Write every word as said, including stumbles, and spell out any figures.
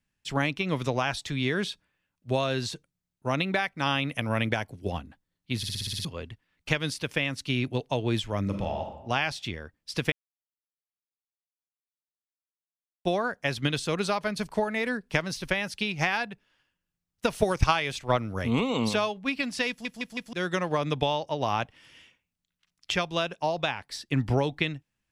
ranking over the last two years was running back nine and running back one. He's good. Kevin Stefanski will always run the ball. Last year, Stefanski four as Minnesota's offensive coordinator, Kevin Stefanski had the fourth highest run rate. Mm. So we can say flip, flip, flip, they're going to run the ball a lot. Chubb led all backs in broken